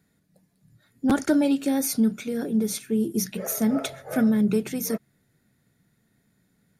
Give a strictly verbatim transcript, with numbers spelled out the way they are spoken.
North America's nuclear industry is exempt from mandatory certification.